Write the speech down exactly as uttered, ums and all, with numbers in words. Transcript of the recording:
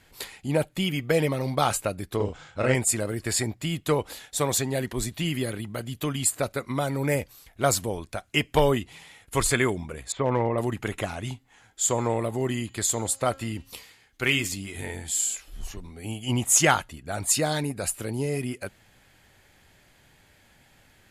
Inattivi bene ma non basta, ha detto oh. Renzi, l'avrete sentito, sono segnali positivi, ha ribadito l'Istat, ma non è la svolta. E poi forse le ombre, sono lavori precari, sono lavori che sono stati presi, eh, iniziati da anziani, da stranieri.